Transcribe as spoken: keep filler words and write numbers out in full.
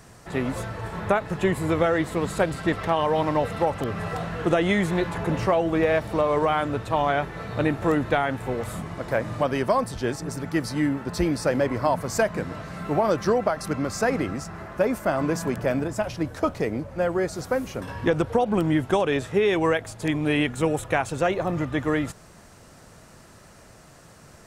That produces a very sort of sensitive car on and off throttle, but they're using it to control the airflow around the tyre and improve downforce. Okay, well the advantages is that it gives you, the team say, maybe half a second, but one of the drawbacks with Mercedes, they found this weekend that it's actually cooking their rear suspension. Yeah, the problem you've got is here we're exiting the exhaust gases eight hundred degrees